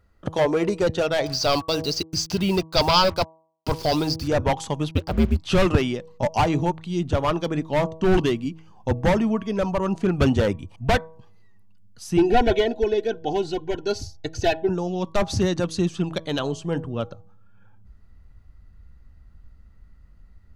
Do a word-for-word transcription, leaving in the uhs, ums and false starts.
Comedy क्या चल रहा है, एग्जाम्पल जैसे स्त्री ने कमाल का परफॉर्मेंस दिया बॉक्स ऑफिस पे, अभी भी चल रही है और आई होप कि ये जवान का भी रिकॉर्ड तोड़ देगी और बॉलीवुड की नंबर वन फिल्म बन जाएगी। बट सिंघम अगेन को लेकर बहुत जबरदस्त एक्साइटमेंट लोगों को तब से है जब से इस फिल्म का अनाउंसमेंट हुआ था।